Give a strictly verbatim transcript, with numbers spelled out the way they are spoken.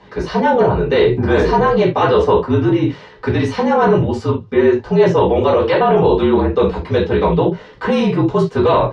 그 사냥을 하는데 그 네. 사냥에 빠져서 그들이 그들이 사냥하는 모습을 통해서 뭔가를 깨달음을 얻으려고 했던 다큐멘터리 감독 크레이그 포스트가